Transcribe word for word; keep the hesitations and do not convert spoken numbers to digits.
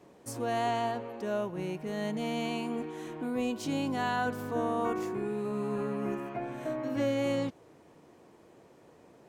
Swept awakening, reaching out for truth. Vision